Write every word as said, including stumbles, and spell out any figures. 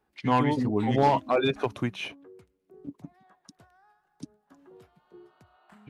Non, lui, c'est Waluigi. Comment aller sur Twitch?